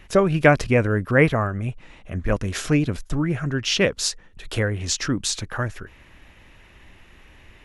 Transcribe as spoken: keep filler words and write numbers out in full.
So he got together a great army and built a fleet of three hundred ships to carry his troops to Carthage.